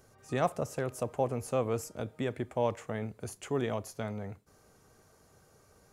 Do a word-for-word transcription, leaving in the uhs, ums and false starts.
The after-sales support and service at B R P Powertrain is truly outstanding.